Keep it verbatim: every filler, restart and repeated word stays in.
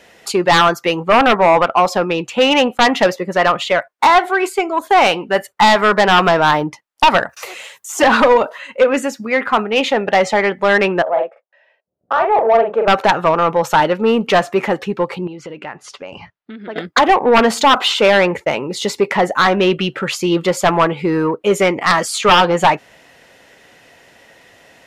to balance being vulnerable, but also maintaining friendships because I don't share every single thing that's ever been on my mind, ever. So it was this weird combination, but I started learning that, like, I don't want to give up that vulnerable side of me just because people can use it against me. Mm-hmm. Like, I don't want to stop sharing things just because I may be perceived as someone who isn't as strong as I